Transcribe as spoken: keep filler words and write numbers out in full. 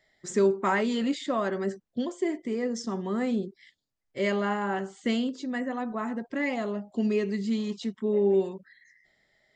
O seu pai, ele chora, mas com certeza sua mãe, ela sente, mas ela guarda pra ela, com medo de, tipo,